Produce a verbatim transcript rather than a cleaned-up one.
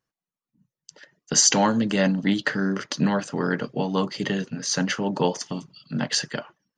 The storm again recurved northward while located in the central Gulf of Mexico.